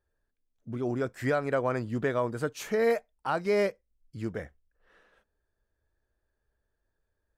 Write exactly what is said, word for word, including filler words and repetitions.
우리가 우리가 귀향이라고 하는 유배 가운데서 최악의 유배.